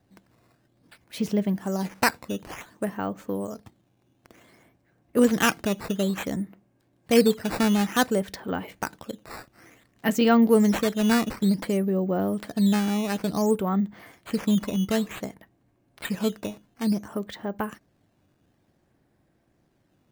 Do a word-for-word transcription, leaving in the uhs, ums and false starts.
she's living her life backwards, Rahel thought. It was an apt observation. Lady Kasama had lived her life backwards. As a young woman she had renounced the material world, and now, as an old one, she seemed to embrace it. She hugged it, and it hugged her back.